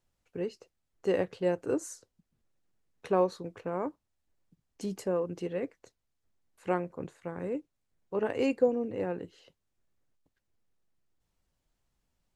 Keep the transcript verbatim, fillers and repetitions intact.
spricht. Der erklärt es. Klaus und klar. Dieter und direkt. Frank und frei. Oder Egon und ehrlich.